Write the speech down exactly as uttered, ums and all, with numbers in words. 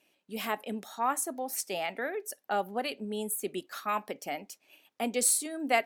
You have impossible standards of what it means to be competent and assume that